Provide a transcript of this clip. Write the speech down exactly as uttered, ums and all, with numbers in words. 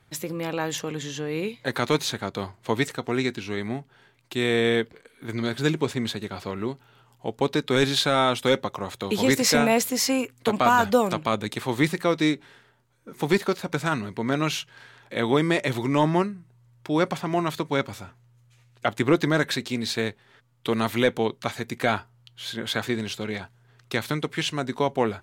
στιγμή αλλάζει όλη η ζωή. εκατό τοις εκατό. Φοβήθηκα πολύ για τη ζωή μου και δεν, δεν λιποθύμησα και καθόλου. Οπότε το έζησα στο έπακρο αυτό. Είχες τη συναίσθηση των τα πάντα, πάντων. Τα πάντα. Και φοβήθηκα ότι, φοβήθηκα ότι θα πεθάνω. Επομένως, εγώ είμαι ευγνώμων που έπαθα μόνο αυτό που έπαθα. Από την πρώτη μέρα ξεκίνησε το να βλέπω τα θετικά σε αυτή την ιστορία. Και αυτό είναι το πιο σημαντικό απ' όλα.